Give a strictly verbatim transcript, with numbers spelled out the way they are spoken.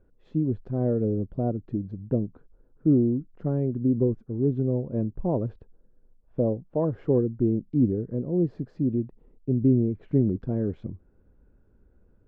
She was tired of the platitudes of Dunk, who, trying to be both original and polished, fell far short of being either, and only succeeded in being extremely tiresome.